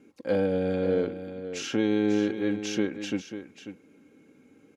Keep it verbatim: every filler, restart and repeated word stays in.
E, czy, czy, czy, czy, czy